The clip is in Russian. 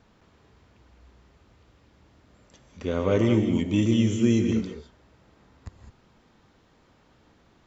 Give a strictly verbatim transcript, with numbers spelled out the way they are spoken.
говорю убери из игр